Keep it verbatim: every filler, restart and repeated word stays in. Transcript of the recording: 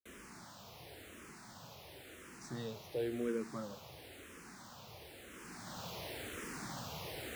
Sí, estoy muy de acuerdo.